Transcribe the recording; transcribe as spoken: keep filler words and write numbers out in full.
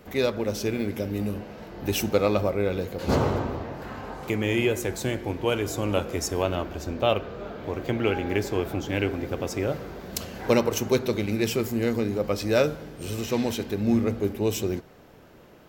Queda por hacer en el camino de superar las barreras de la discapacidad. ¿Qué medidas y acciones puntuales son las que se van a presentar? Por ejemplo, el ingreso de funcionarios con discapacidad. Bueno, por supuesto que el ingreso de funcionarios con discapacidad, nosotros somos este, muy respetuosos de